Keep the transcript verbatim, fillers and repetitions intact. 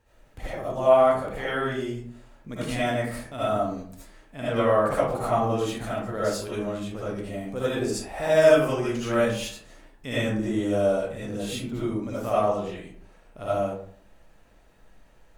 a lock, a parry, mechanic, um, and there are a couple combos you kind of progressively learn as you play the game. But it is heavily drenched in the uh, in the Shippu mythology. Uh,